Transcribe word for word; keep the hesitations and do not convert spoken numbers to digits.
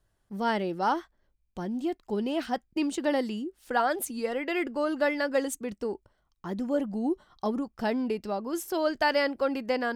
ವಾ ರೇ ವಾಹ್! ಪಂದ್ಯದ್ ಕೊನೇ ಹತ್ತು ನಿಮಿಷಗಳಲ್ಲಿ ಫ್ರಾನ್ಸ್ ಎರಡೆರಡ್ ಗೋಲ್‌ಗಳ್ನ ಗಳಿಸ್ಬಿಡ್ತು! ಅದುವರ್ಗೂ ಅವ್ರು ಖಂಡಿತ್ವಾಗೂ ಸೋಲ್ತಾರೆ ಅನ್ಕೊಂಡಿದ್ದೆ ನಾನ್.